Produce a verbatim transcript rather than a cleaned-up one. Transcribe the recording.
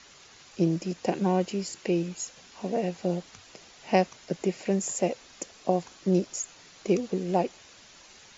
in the technology space, however, have a different set of needs they would like